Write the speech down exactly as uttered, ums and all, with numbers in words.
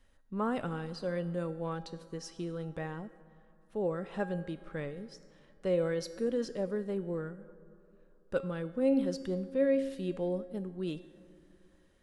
My eyes are in no want of this healing bath, for, heaven be praised, they are as good as ever they were. But my wing has been very feeble and weak.